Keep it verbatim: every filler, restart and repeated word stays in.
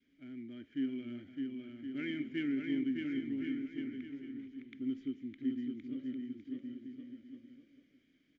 And I feel uh, feel uh, very inferior to all these ministers and T Ds and